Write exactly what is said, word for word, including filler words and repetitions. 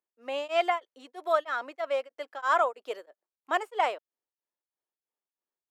മേലാൽ ഇതുപോലെ അമിത വേഗത്തിൽ കാർ ഓടിക്കരുത്. മനസ്സിലായോ?